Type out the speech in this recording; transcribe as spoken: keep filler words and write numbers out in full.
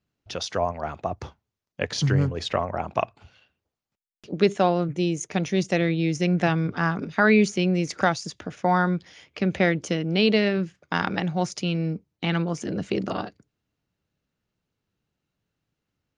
a strong ramp up, extremely mm-hmm. strong ramp up. With all of these countries that are using them, um, how are you seeing these crosses perform compared to native um, and Holstein animals in the feedlot?